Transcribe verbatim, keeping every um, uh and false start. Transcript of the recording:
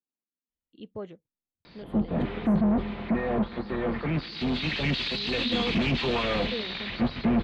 y pollo. No sé, okay.